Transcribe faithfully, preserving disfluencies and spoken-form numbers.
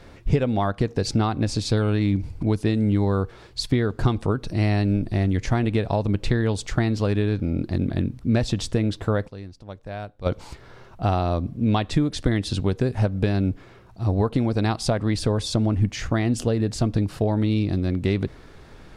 hit a market that's not necessarily within your sphere of comfort, and, and you're trying to get all the materials translated and, and, and message things correctly and stuff like that. But uh, my two experiences with it have been uh, working with an outside resource, someone who translated something for me and then gave it